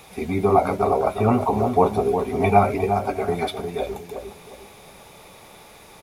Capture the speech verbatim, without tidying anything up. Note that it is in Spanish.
recibido la catalogación como puerto de primera y de categoría especial.